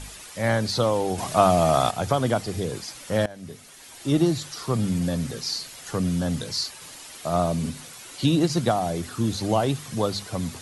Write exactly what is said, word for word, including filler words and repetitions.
And so uh, I finally got to his, and it is tremendous, tremendous. Um, he is a guy whose life was completely